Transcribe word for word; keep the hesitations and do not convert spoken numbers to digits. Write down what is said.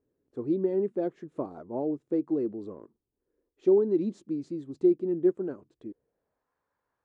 So he manufactured five, all with fake labels on, showing that each species was taken in different altitudes.